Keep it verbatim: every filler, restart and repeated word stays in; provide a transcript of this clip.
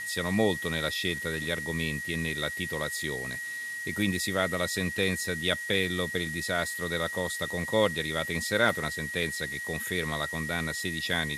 siano molto nella scelta degli argomenti e nella titolazione. E quindi si va dalla sentenza di appello per il disastro della Costa Concordia, arrivata in serata, una sentenza che conferma la condanna a sedici anni